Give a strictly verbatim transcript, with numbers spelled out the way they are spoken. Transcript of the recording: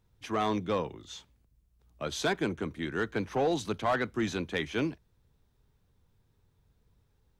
Each round goes. A second computer controls the target presentation